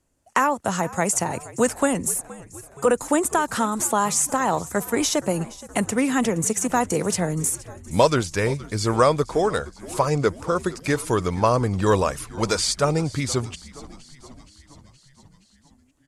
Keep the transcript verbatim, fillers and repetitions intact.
out the high price tag with Quince. Go to quince.com slash style for free shipping and three sixty-five day returns. Mother's Day is around the corner. Find the perfect gift for the mom in your life with a stunning piece of